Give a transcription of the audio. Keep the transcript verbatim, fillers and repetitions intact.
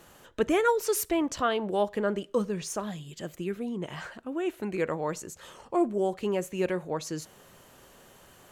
but then also spend time walking on the other side of the arena, away from the other horses, or walking as the other horses